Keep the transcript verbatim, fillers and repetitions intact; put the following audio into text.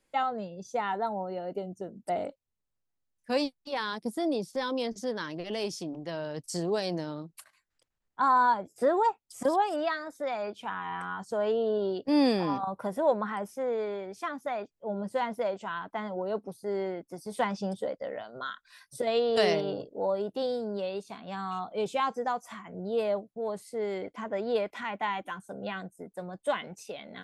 教你一下，让我有一点准备。可以啊，可是你是要面试哪一个类型的职位呢？呃，职位职位一样是 H R 啊，所以嗯、呃，可是我们还是像是我们虽然是 H R， 但是我又不是只是算薪水的人嘛，所以我一定也想要也需要知道产业或是它的业态大概长什么样子，怎么赚钱啊，